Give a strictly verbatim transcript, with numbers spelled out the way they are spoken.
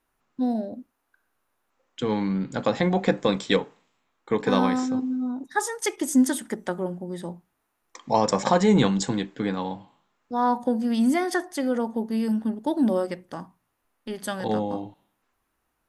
어. 좀 약간 행복했던 기억 그렇게 남아 아, 있어. 사진 찍기 진짜 좋겠다, 그럼 거기서. 맞아, 사진이 엄청 예쁘게 나와. 와, 거기 인생샷 찍으러 거기 꼭 넣어야겠다. 일정에다가. 어,